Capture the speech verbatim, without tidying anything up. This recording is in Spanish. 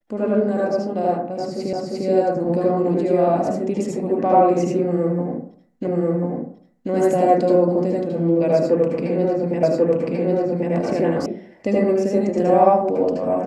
por alguna razón la, la sociedad, sociedad como que a uno lo lleva a sentirse culpable si uno no, no, no, no, no está del todo contento en un lugar solo porque no es lo que me, solo porque no es lo que me apasiona. Tengo un excelente trabajo, puedo trabajar